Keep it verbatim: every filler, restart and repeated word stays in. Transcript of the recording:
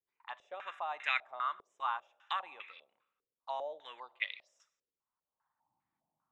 at shopify.com slash audioboom, all lowercase.